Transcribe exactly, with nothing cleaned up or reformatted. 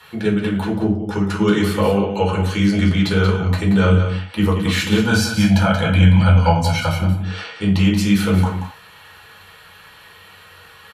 der mit dem Kuckuck Kultur e V auch in Krisengebiete, um Kinder, die wirklich Schlimmes jeden Tag erleben, einen Raum zu schaffen, in dem sie von